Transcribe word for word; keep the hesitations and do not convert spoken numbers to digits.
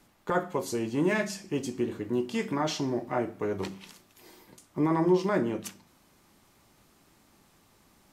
Как подсоединять эти переходники к нашему iPad? Она нам нужна? Нет.